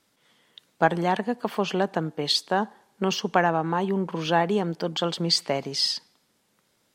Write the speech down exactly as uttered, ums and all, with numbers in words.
Per llarga que fos la tempesta, no superava mai un rosari amb tots els misteris.